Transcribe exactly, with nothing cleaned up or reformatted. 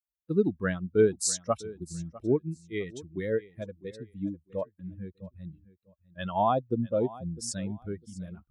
The little brown bird strutted with an important air to where it had a better view of Dot and her companion, and eyed them both in the same perky manner.